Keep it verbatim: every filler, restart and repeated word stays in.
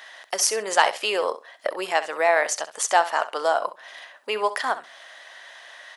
As soon as I feel that we have the rarest of the stuff out below, we will come.